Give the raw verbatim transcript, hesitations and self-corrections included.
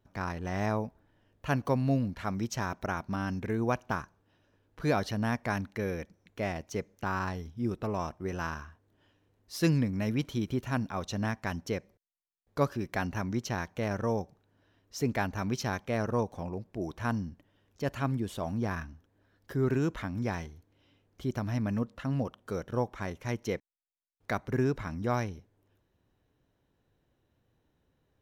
กายแล้วท่านก็มุ่งทำวิชาปราบมารหรือวัตตะเพื่อเอาชนะการเกิดแก่เจ็บตายอยู่ตลอดเวลาซึ่งหนึ่งในวิธีที่ท่านเอาชนะการเจ็บก็คือการทำวิชาแก้โรคซึ่งการทำวิชาแก้โรคของหลวงปู่ท่านจะทำอยู่สองอย่างคือรื้อผังใหญ่ที่ทำให้มนุษย์ทั้งหมดเกิดโรคภัยไข้เจ็บกับรื้อผังย่อย